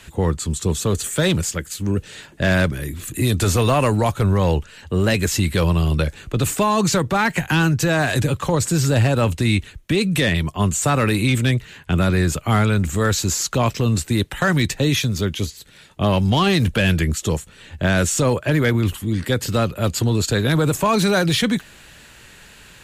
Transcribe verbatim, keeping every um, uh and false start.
record some stuff. So it's famous. Like it's, um, there's a lot of rock and roll legacy going on there. But the Fogs are back, and uh, of course this is ahead of the big game on Saturday evening, and that is Ireland versus Scotland. The permutations are just oh, mind-bending stuff. Uh, so anyway, we'll we'll get to that at some other stage. Anyway, the Fogs are there. They should be